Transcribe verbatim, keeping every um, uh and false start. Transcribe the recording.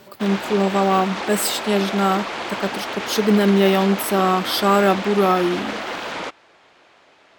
Oknem królowała bezśnieżna, taka troszkę przygnębiająca, szara bura i